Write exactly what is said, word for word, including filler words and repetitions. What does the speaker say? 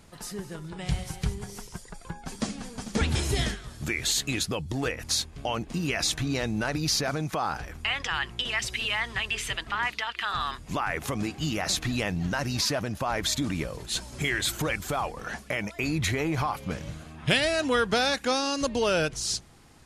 To the masters. Break it down. This is The Blitz on E S P N ninety-seven point five. And on E S P N ninety-seven point five dot com. Live from the E S P N ninety-seven point five studios, here's Fred Faour and A J Hoffman. And we're back on The Blitz.